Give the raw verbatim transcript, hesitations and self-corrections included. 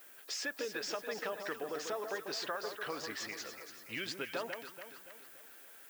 Sip into something comfortable to celebrate the start of cozy season. Use the Dunk...